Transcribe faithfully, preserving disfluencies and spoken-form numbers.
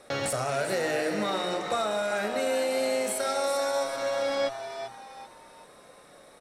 सारे मा पानी